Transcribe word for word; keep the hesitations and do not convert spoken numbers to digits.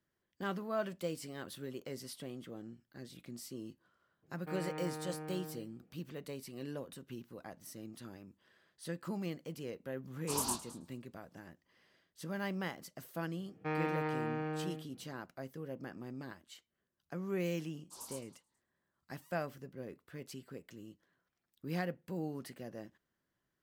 Now, the world of dating apps really is a strange one, as you can see. And because it is just dating, people are dating a lot of people at the same time. So call me an idiot, but I really didn't think about that. So when I met a funny, good-looking, cheeky chap, I thought I'd met my match. I really did. I fell for the bloke pretty quickly. We had a ball together.